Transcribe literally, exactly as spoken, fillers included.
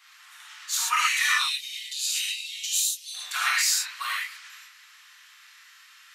So what do you do? You just, you just dice and, like,